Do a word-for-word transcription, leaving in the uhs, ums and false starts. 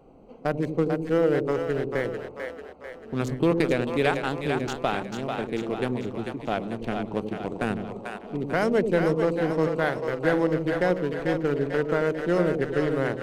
A disposizione delle prossime tecniche. Un assicuro che garantirà anche il risparmio, perché ricordiamo che questi risparmi hanno un costo importante. Il risparmio c'è un costo importante. Abbiamo unificato il centro di preparazione che prima